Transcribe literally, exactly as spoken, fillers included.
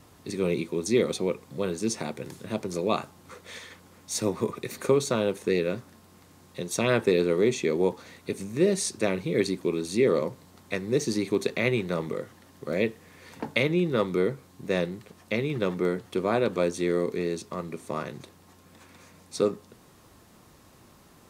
is going to equal zero. So what, when does this happen? It happens a lot. So if cosine of theta and sine of theta is a ratio, well, if this down here is equal to zero, and this is equal to any number, right? Any number, then, any number divided by zero is undefined. So